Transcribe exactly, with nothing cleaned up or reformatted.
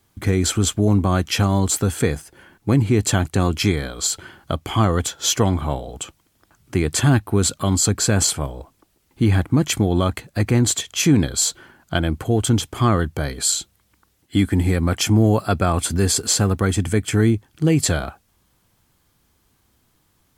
case was worn by Charles the Fifth when he attacked Algiers, a pirate stronghold. The attack was unsuccessful. He had much more luck against Tunis, an important pirate base. You can hear much more about this celebrated victory later.